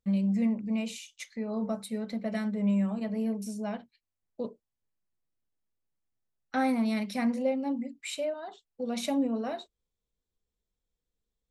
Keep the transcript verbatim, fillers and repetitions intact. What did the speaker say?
Hani gün güneş çıkıyor, batıyor, tepeden dönüyor ya da yıldızlar. Bu, aynen yani kendilerinden büyük bir şey var. Ulaşamıyorlar.